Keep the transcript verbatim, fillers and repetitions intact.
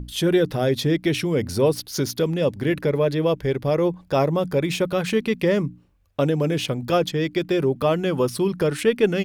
આશ્ચર્ય થાય છે કે શું એક્ઝોસ્ટ સિસ્ટમને અપગ્રેડ કરવા જેવા ફેરફારો કારમાં કરી શકાશે કે કેમ અને મને શંકા છે કે તે રોકાણને વસૂલ કરશે કે નહીં.